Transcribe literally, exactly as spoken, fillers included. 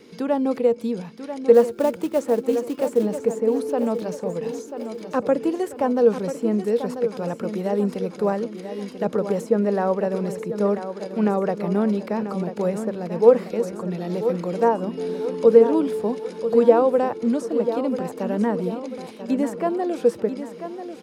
Escritura no creativa, de las prácticas artísticas en las que se usan otras obras. A partir de escándalos recientes respecto a la propiedad intelectual, la apropiación de la obra de un escritor, una obra canónica, como puede ser la de Borges, con el Aleph engordado, o de Rulfo, cuya obra no se la quieren prestar a nadie, y de escándalos respecto